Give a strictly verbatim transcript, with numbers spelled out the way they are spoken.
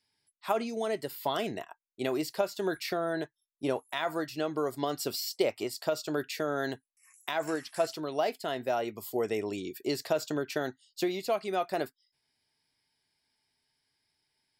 how do you want to define that? You know, is customer churn, you know, average number of months of stick? Is customer churn average customer lifetime value before they leave? Is customer churn, so are you talking about kind of